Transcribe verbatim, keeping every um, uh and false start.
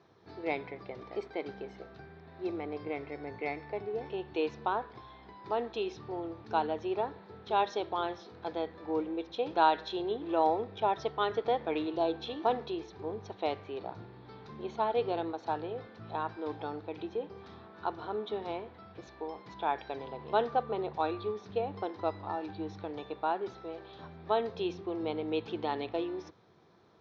Grinder के अंदर। इस तरीके से ये मैंने ग्राइंडर में ग्राइंड कर लिया। एक तेज़पात, वन टीस्पून काला जीरा, चार से पाँच अदद गोल मिर्चें, दालचीनी, लौंग, चार से पाँच अदद बड़ी इलायची, वन टीस्पून सफ़ेद ज़ीरा। ये सारे गरम मसाले आप नोट डाउन कर लीजिए। अब हम जो है इसको स्टार्ट करने लगे। वन कप मैंने ऑयल यूज़ किया है। वन कप ऑयल यूज़ करने के बाद इसमें वन टीस्पून मैंने मेथी दाने का यूज़